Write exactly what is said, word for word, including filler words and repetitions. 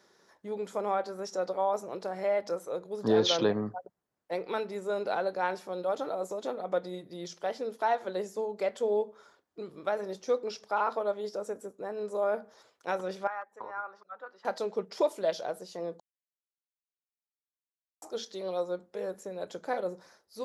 Jugend von heute sich da draußen unterhält, das, äh, gruselt Ja, einen ist dann. schlimm. Denkt man, die sind alle gar nicht von Deutschland aus Deutschland, aber die die sprechen freiwillig so Ghetto, hm, weiß ich nicht, Türkensprache oder wie ich das jetzt jetzt nennen soll. Also, ich war ja zehn Jahre nicht mehr dort. Ich hatte 'n Kulturflash, als ich hinge ausgestiegen oder so, bin jetzt hier in der Türkei oder so. So